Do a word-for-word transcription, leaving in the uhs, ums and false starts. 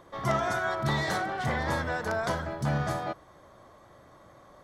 Burned in Canada.